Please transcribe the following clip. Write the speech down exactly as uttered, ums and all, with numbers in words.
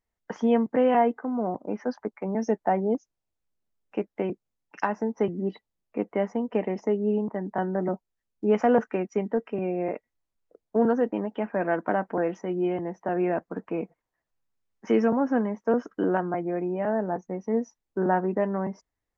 siempre hay como esos pequeños detalles que te hacen seguir, que te hacen querer seguir intentándolo. Y es a los que siento que uno se tiene que aferrar para poder seguir en esta vida, porque si somos honestos, la mayoría de las veces la vida no es